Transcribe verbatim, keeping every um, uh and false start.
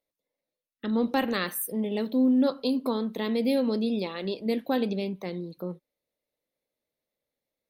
A Montparnasse, nell'autunno, incontra Amedeo Modigliani del quale diventa amico.